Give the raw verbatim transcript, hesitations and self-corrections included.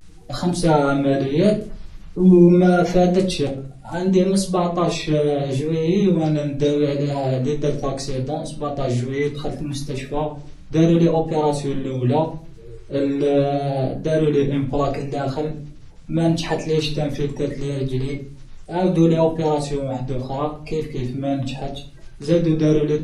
خمسة عمليات وما فاتتش. عندي من سبعطاش جويي وانا نداوي عليها لي درت اكسيدون. سبعطاش جويي دخلت المستشفى، داروا لي اوبيراسيون الاولى، داروا لي اون بلاك لداخل، ما نجحتليش، تنفلتات لي رجلي، عاودوا لي اوبيراسيون واحده اخرى كيف كيف ما نجحتش، زادوا داروا لي